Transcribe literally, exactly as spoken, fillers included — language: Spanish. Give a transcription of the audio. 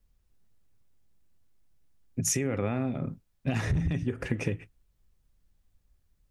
Sí, ¿verdad? Yo creo que